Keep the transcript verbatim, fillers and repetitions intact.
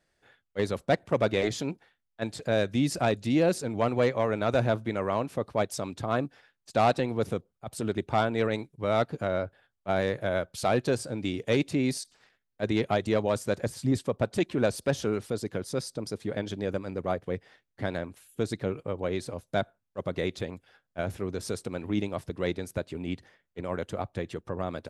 ways of backpropagation. And uh, these ideas, in one way or another, have been around for quite some time, starting with the absolutely pioneering work uh, by uh, Psaltis in the eighties. Uh, the idea was that at least for particular special physical systems, if you engineer them in the right way, you can have physical uh, ways of backpropagating uh, through the system and reading of the gradients that you need in order to update your parameter.